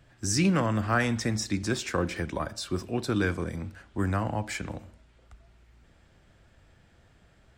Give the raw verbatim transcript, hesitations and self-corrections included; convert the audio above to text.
Xenon high-intensity discharge headlights with auto-leveling were now optional.